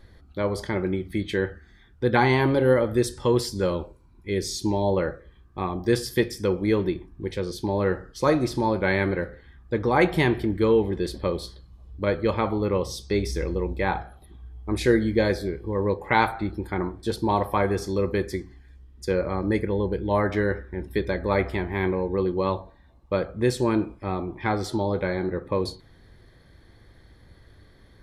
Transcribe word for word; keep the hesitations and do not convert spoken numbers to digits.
that was kind of a neat feature. The diameter of this post though is smaller. Um, this fits the Wieldy, which has a smaller, slightly smaller diameter. The GlideCam can go over this post, but you'll have a little space there, a little gap. I'm sure you guys who are real crafty can kind of just modify this a little bit to, to uh, make it a little bit larger and fit that GlideCam handle really well. But this one um, has a smaller diameter post.